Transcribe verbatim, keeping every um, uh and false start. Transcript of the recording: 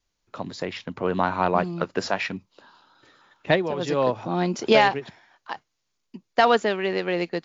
conversation and probably my highlight mm. of the session. Okay, what was, was your point? Yeah, I, that was a really, really good